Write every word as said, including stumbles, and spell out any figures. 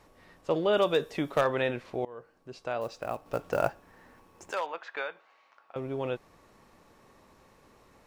It's a little bit too carbonated for this style of stout, but uh, still looks good. I do want to